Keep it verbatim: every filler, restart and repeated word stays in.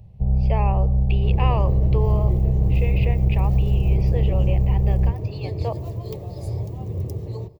小迪奥多深深着迷于四手联弹的钢琴演奏。